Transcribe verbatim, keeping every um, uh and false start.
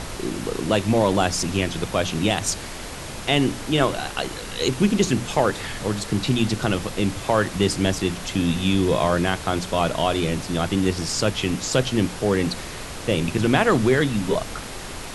like more or less he answered the question, yes. And, you know, if we could just impart or just continue to kind of impart this message to you, our NatCon Squad audience, you know, I think this is such an, such an important thing, because no matter where you look,